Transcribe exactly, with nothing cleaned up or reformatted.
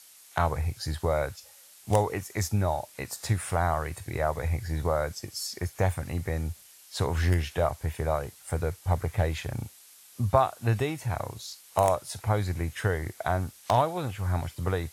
Albert Hicks's words. Well, it's it's not. It's too flowery to be Albert Hicks's words. It's it's definitely been sort of zhuzhed up, if you like, for the publication. But the details are supposedly true, and I wasn't sure how much to believe.